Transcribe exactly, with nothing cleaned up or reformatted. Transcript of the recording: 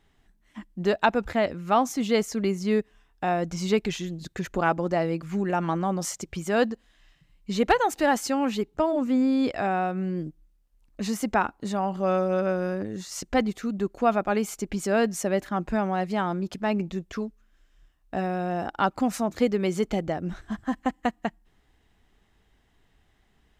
de à peu près vingt sujets sous les yeux, euh, des sujets que je, que je pourrais aborder avec vous là maintenant dans cet épisode. J'ai pas d'inspiration, j'ai pas envie, euh, je sais pas, genre, euh, je sais pas du tout de quoi va parler cet épisode. Ça va être un peu, à mon avis, un micmac de tout, euh, un concentré de mes états d'âme.